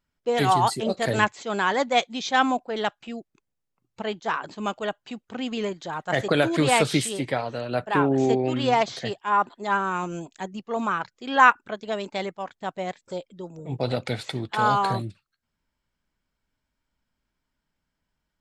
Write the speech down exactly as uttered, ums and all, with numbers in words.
però è Agency, ok. internazionale ed è, diciamo, quella più pregiata, insomma, quella più privilegiata. È Se quella tu più riesci, sofisticata, la più... brava, se tu riesci Ok, a, a- a diplomarti là, praticamente hai le porte aperte un po' dovunque. dappertutto, Ah, ok.